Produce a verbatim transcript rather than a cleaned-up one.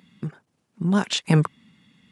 much improved.